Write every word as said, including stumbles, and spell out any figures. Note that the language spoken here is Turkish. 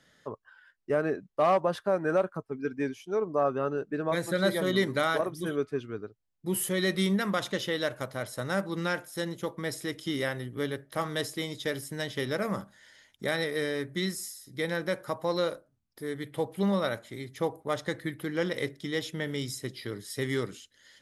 Tamam. Yani daha başka neler katabilir diye düşünüyorum da abi. Yani benim Ben aklıma bir şey sana gelmiyor. söyleyeyim Var mı daha senin bu böyle tecrübelerin? Bu söylediğinden başka şeyler katar sana. Bunlar senin çok mesleki yani böyle tam mesleğin içerisinden şeyler ama yani e, biz genelde kapalı e, bir toplum olarak e, çok başka kültürlerle etkileşmemeyi seçiyoruz, seviyoruz.